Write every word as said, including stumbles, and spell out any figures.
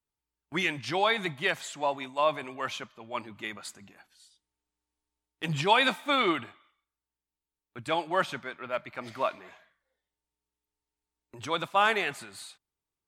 We enjoy the gifts while we love and worship the one who gave us the gifts. Enjoy the food, but don't worship it or that becomes gluttony. Enjoy the finances,